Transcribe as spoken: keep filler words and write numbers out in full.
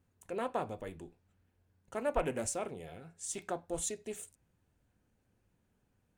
Kenapa, Bapak Ibu? Karena pada dasarnya, sikap positif